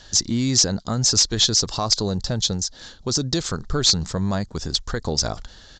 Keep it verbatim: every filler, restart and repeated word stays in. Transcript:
his ease and unsuspicious of hostile intentions, was a different person from Mike with his prickles out.